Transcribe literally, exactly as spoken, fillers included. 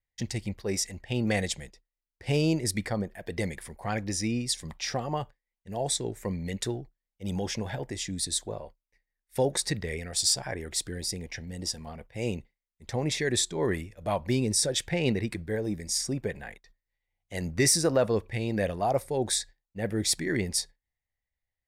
taking place in pain management. Pain is becoming an epidemic from chronic disease, from trauma, and also from mental and emotional health issues as well. Folks today in our society are experiencing a tremendous amount of pain. And Tony shared a story about being in such pain that he could barely even sleep at night. And this is a level of pain that a lot of folks never experience.